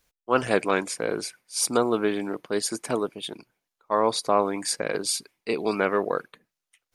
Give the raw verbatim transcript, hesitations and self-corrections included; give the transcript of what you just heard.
One headline says, "Smell-O-Vision replaces television. Carl Stalling says it will never work."